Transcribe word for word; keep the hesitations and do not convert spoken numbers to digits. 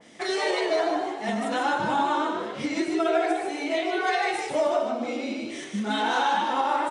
And upon his mercy and grace for me, my